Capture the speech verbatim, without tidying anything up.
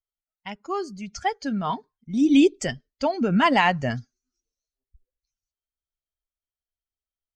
À cause du traitement, Lilith tombe malade.